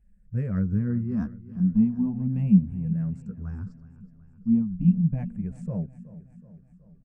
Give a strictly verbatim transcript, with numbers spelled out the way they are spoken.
"They are there yet, and they will remain," he announced at last. "We have beaten back the assault,